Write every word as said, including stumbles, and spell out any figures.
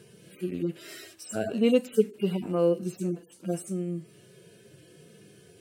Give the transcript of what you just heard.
Så lille tip det her med, ligesom at være sådan,